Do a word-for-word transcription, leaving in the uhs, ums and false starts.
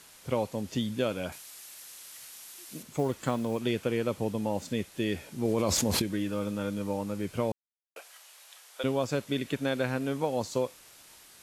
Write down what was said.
pratade om tidigare. Folk kan nog leta reda på de avsnitt i våras, måste ju bli då, när det nu var när vi pratade. Men oavsett vilket när det här nu var, så